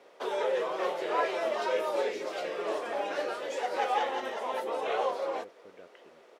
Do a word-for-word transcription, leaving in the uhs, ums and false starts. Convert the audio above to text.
Production.